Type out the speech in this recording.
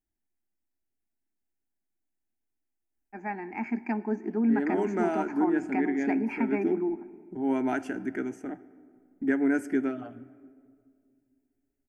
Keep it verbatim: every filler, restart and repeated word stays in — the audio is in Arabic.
فعلًا آخر كام جزء دول ما هي أول كانوش ما لُطاف دنيا خالص، سمير كانوا مش غانم لاقيين حاجة سابته، يقولوها. وهو ما عادش قد كده الصراحة، جابوا ناس كده